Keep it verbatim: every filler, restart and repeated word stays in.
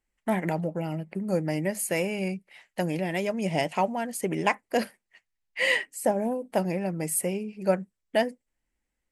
Nó hoạt động một lần là kiểu người mày nó sẽ, tao nghĩ là nó giống như hệ thống á, nó sẽ bị lắc á. Sau đó tao nghĩ là mày sẽ go, nó